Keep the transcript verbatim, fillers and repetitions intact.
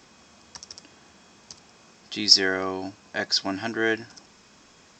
G zero X one hundred